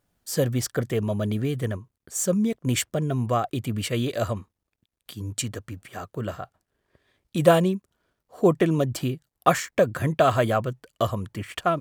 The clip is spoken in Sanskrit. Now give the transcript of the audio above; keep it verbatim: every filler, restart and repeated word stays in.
सर्विस् कृते मम निवेदनं सम्यक् निष्पन्नं वा इति विषये अहं किञ्चिदपि व्याकुलः। इदानीं होटेल्मध्ये अष्ट घण्टाः यावत् अहं तिष्ठामि।